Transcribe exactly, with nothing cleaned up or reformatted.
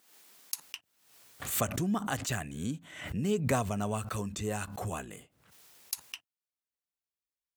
Fatuma Achani nĩ ngavana wa kaunti ya Kwale.